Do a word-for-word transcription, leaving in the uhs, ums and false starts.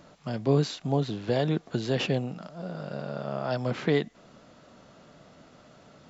my most most valued possession uh I'm afraid